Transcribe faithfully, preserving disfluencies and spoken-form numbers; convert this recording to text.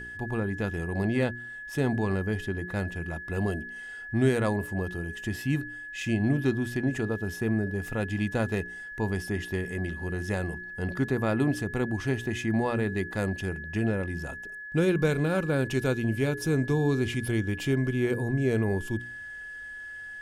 popularitate în România, se îmbolnăvește de cancer la plămâni. Nu era un fumător excesiv și nu dăduse niciodată semne de fragilitate, povestește Emil Hurăzeanu. În câteva luni se prăbușește și moare de cancer generalizat. Noel Bernard a încetat din viață în douăzeci și trei decembrie o mie nouă sute